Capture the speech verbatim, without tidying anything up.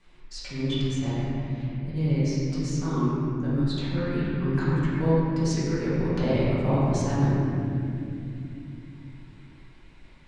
Strange to say, it is, to some, the most hurried, uncomfortable, disagreeable day of all the seven.